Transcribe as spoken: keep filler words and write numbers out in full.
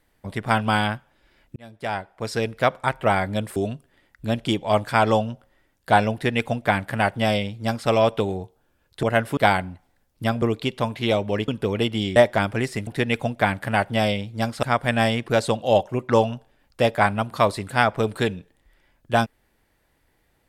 ของที่ผ่านมาเนื่องจากเผชิญกับอัตราเงินฝูงเงินกีบอ่อนค่าลงการลงทุนในโครงการขนาดใหญ่ยังชะลอตัวทั่วทันฟื้นการยังธุรกิจท่องเที่ยวบริฟื้นตัวได้ดีและการผลิตสินค้าในโครงการขนาดใหญ่ยังสินค้าภายในเพื่อส่งออกลดลงแต่การนําเข้าสินค้าเพิ่มขึ้นดัง